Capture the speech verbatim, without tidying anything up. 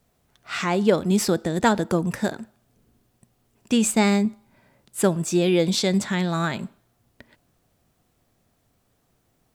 还有你所得到的功课。第三，总结人生 timeline。